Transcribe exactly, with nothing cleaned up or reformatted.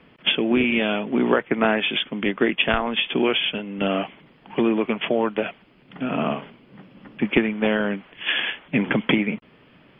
So we uh, we recognize it's going to be a great challenge to us, and uh, really looking forward to uh, to getting there and, and competing.